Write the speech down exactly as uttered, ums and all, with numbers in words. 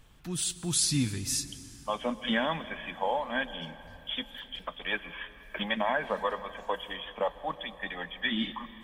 possíveis. Nós ampliamos esse rol, né, de tipos de naturezas criminais. Agora você pode registrar furto interior de veículo,